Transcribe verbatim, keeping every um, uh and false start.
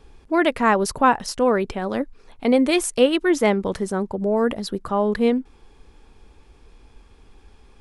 Mordecai was quite a storyteller, and in this Abe resembled his Uncle Mord, as we called him.